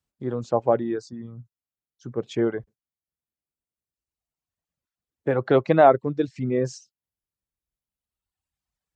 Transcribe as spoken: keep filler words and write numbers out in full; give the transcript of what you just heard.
Ir a un safari así, súper chévere. Pero creo que nadar con delfines,